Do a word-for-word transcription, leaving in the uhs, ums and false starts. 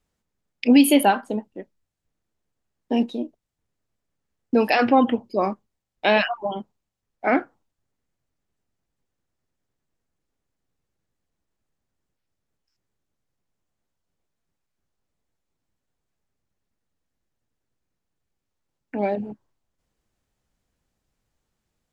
Oui, c'est ça, c'est Mercure. Ok. Donc, un point pour toi. Euh, un point. Hein? Ouais.